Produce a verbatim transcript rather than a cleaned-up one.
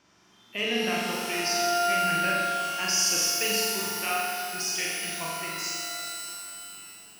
Ellen Darko praised Headhunter as suspenseful, dark, twisted, and complex.